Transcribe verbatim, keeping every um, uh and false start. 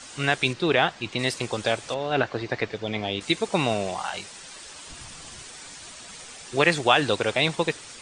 una pintura y tienes que encontrar todas las cositas que te ponen ahí. Tipo como... Ay, Where's Waldo? Creo que hay un juego que